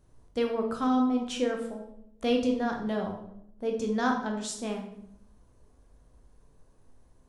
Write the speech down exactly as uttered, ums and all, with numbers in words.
They were calm and cheerful. They did not know. They did not understand.